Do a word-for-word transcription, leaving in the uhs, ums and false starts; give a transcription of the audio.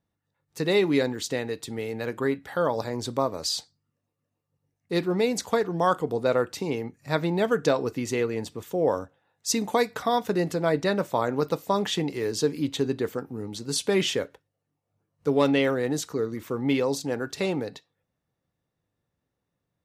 Today we understand it to mean that a great peril hangs above us. It remains quite remarkable that our team, having never dealt with these aliens before, seem quite confident in identifying what the function is of each of the different rooms of the spaceship. The one they are in is clearly for meals and entertainment.